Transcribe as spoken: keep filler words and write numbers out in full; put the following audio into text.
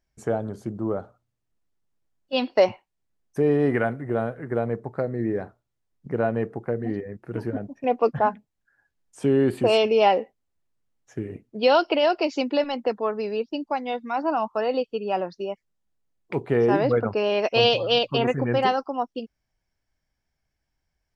quince años, sin duda. quince. Sí, gran, gran, gran época de mi vida. Gran época de mi vida, impresionante. Una época Sí, sí, sí, genial. sí. Yo creo que simplemente por vivir cinco años más, a lo mejor elegiría los diez, Ok, ¿sabes? bueno, Porque con, he, he- he conocimiento. recuperado como cinco.